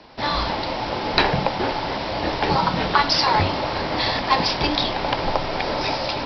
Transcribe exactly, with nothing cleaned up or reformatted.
No. Well, I'm sorry. I was thinking.